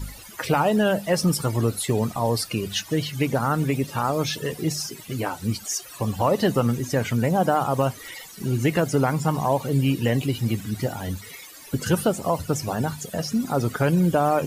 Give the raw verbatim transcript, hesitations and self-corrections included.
kleine Essensrevolution ausgeht, sprich vegan, vegetarisch, ist ja nichts von heute, sondern ist ja schon länger da, aber sickert so langsam auch in die ländlichen Gebiete ein. Betrifft das auch das Weihnachtsessen? Also können da